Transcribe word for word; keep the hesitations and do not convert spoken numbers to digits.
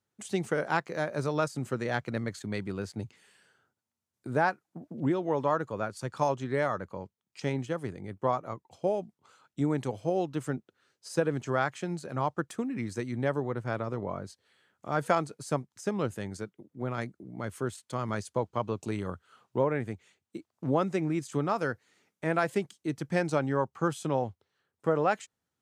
interesting for as a lesson for the academics who may be listening. That real-world article, that Psychology Today article, changed everything. It brought a whole you into a whole different set of interactions and opportunities that you never would have had otherwise. I found some similar things that when I my first time I spoke publicly or wrote anything, one thing leads to another, and I think it depends on your personal predilection.